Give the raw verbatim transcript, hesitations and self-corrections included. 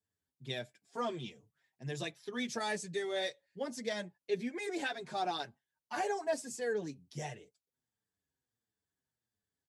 gift from you. And there's like three tries to do it. Once again, if you maybe haven't caught on, I don't necessarily get it.